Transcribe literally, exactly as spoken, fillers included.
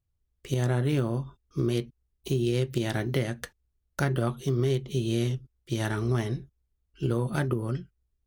pyeraryo med iye pyeradek ka dok imed iye pyerangwen, loo adwol